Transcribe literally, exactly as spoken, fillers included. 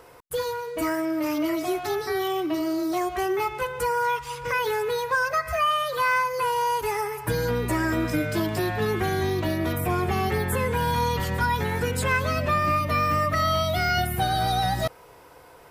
Ding dong, I know you can hear me. Open up the door, I only wanna play a little. Ding dong, you can't keep me waiting. It's already too late for you to try and run away. I see you.